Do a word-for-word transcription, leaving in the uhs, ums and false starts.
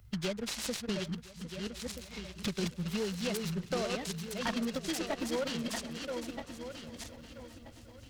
Η συγκέντρωση σε σπίτι και το Υπουργείο Υγείας της Βικτόριας αντιμετωπίζει κατηγορίες.